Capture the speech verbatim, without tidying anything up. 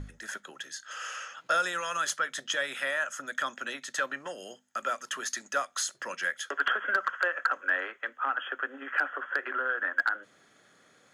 in difficulties. Earlier on, I spoke to Jay Hare from the company to tell me more about the Twisting Ducks project. Well, the Twisting Ducks Theatre Company, in partnership with Newcastle City Learning and